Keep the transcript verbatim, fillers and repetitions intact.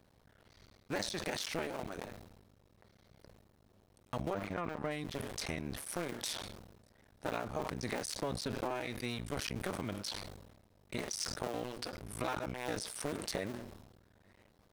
Let's just get straight on with it. I'm working on a range of tinned fruit that I'm hoping to get sponsored by the Russian government. It's called Vladimir's Fruit Tin.